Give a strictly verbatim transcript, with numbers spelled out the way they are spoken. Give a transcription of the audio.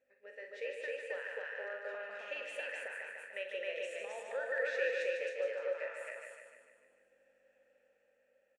with adjacent flat or concave sides, making a small burger-shaped locus.